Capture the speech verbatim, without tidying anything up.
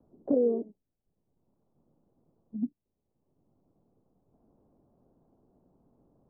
thì